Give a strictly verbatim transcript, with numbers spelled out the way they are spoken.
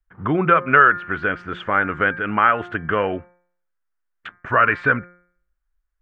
Gooned Up Nerds presents this fine event and miles to go. Friday, seventeenth